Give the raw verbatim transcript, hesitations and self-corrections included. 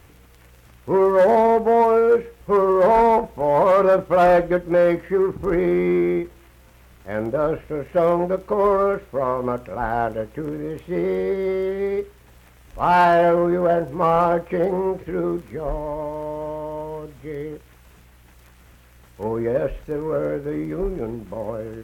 Hurrah, boys, hurrah for the flag that makes you free. And thus was sung the chorus from Atlanta to the sea, while we went marching through Georgia. Oh yes, there were the Union boys